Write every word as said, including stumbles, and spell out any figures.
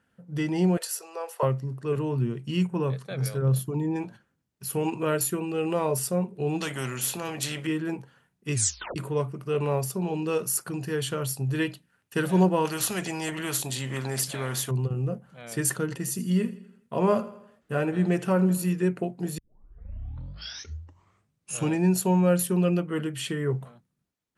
Deneyim açısından farklılıkları oluyor. İyi E kulaklık tabii mesela oluyor. Sony'nin son versiyonlarını alsan onu da görürsün ama J B L'in eski kulaklıklarını alsan onda sıkıntı yaşarsın. Direkt Evet. telefona bağlıyorsun ve dinleyebiliyorsun J B L'in eski Evet. versiyonlarında. Evet. Ses kalitesi iyi ama yani bir Evet. metal müziği de pop müziği. Evet. Sony'nin son versiyonlarında böyle bir şey yok. Evet.